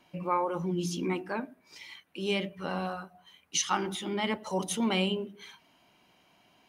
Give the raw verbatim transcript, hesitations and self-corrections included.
որը հունիսի մեկը, երբ իշխանությունները փորձում էին